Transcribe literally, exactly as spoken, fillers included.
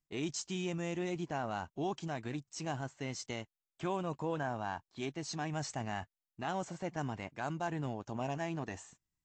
エイチティーエムエル エディターは大きなグリッチが発生して、今日のコーナーは消えてしまいましたが、直させたまで頑張るのを止まらないのです。